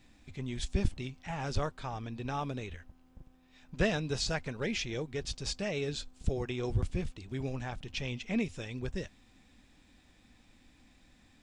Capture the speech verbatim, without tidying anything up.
we can use fifty as our common denominator. Then the second ratio gets to stay as forty over fifty. We won't have to change anything with it.